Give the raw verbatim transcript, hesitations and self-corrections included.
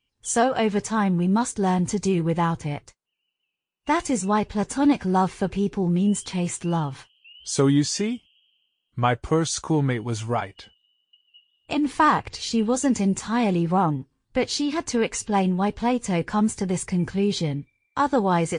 So over time we must learn to do without it. That is why platonic love for people means chaste love. So you see? My poor schoolmate was right. In fact, she wasn't entirely wrong, but she had to explain why Plato comes to this conclusion, otherwise